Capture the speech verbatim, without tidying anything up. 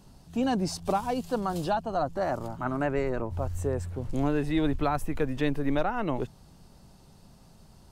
Tina di Sprite mangiata dalla terra. Ma non è vero. Pazzesco. Un adesivo di plastica di gente di Merano.